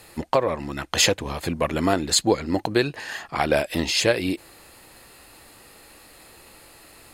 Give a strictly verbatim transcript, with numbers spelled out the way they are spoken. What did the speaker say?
مقرر مناقشتها في البرلمان الأسبوع المقبل على إنشاء